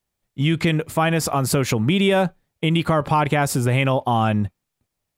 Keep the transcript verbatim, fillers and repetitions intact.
You can find us on social media. IndyCar Podcast is the handle on